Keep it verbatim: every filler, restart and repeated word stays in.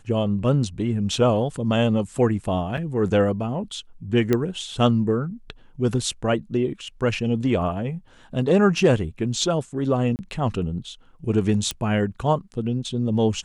John Bunsby himself, a man of forty-five or thereabouts, vigorous, sunburnt, with a sprightly expression of the eye, and energetic and self-reliant countenance, would have inspired confidence in the most